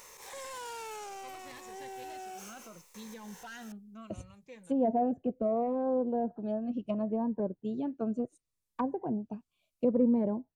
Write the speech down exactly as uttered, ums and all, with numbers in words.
¿Cómo se hace? O sea, ¿qué es eso? ¿Como una tortilla, un pan? No, no, no entiendo. Sí, ya sabes que todas las comidas mexicanas llevan tortilla, entonces haz de cuenta que primero